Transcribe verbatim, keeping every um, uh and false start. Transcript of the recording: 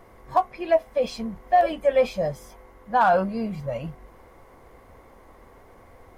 Popular fish and very delicious, though usually.